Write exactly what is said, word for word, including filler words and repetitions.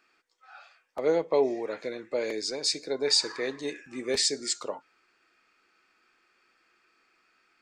Aveva paura che nel paese si credesse che egli vivesse di scrocco.